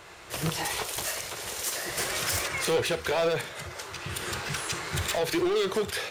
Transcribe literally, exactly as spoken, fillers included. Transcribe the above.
So, ich habe gerade auf die Uhr geguckt,